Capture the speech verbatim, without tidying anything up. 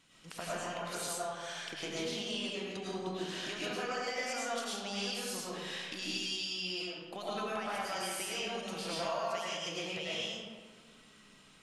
fazer uma profissão que tem dinheiro e tudo. E eu trabalhei dez anos com isso, e quando meu pai faleceu, muito jovem, de repente,